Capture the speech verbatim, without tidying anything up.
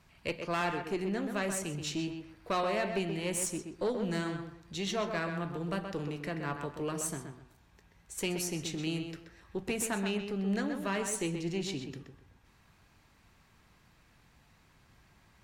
É claro que ele não vai sentir qual é a benesse ou não de jogar uma bomba atômica na população. Sem o sentimento, o pensamento não vai ser dirigido.